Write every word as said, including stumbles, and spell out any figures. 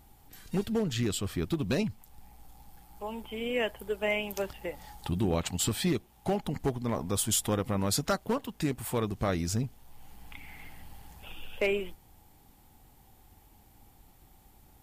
Muito bom dia, Sofia. Tudo bem? Bom dia, tudo bem e você? Tudo ótimo. Sofia, conta um pouco da, da sua história para nós. Você está há quanto tempo fora do país, hein? Fez